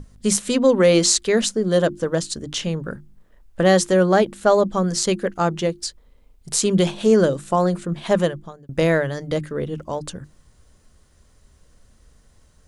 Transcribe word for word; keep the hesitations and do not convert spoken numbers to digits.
These feeble rays scarcely lit up the rest of the chamber, but as their light fell upon the sacred objects, it seemed a halo falling from heaven upon the bare and undecorated altar.